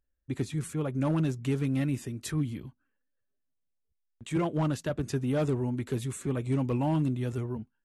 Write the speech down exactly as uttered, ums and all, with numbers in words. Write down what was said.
because you feel like no one is giving anything to you. But you don't want to step into the other room because you feel like you don't belong in the other room.